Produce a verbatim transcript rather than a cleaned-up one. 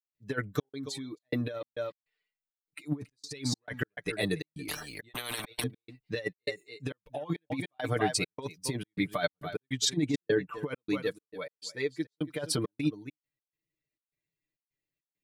they're going to end up, up with the same record at the end of the year. You know what I mean? That it, it, they're all going to be five hundred teams. Both teams will be five hundred, but you're just going to get there incredibly different ways. They've got some, got some elite